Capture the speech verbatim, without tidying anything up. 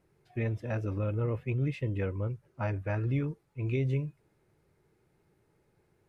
Experience as a learner of English and German, I value engaging